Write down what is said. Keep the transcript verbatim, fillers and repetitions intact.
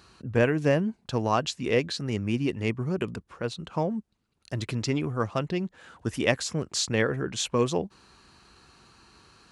Better, then, to lodge the eggs in the immediate neighborhood of the present home, and to continue her hunting with the excellent snare at her disposal?